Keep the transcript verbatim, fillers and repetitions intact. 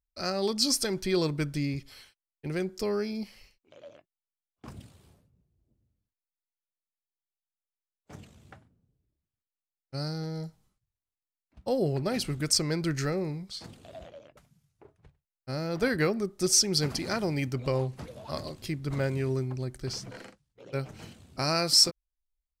Uh, let's just empty a little bit the inventory. Uh, oh, nice. We've got some ender drones. Uh, there you go. That, that seems empty. I don't need the bow. I'll keep the manual in like this. So, uh, so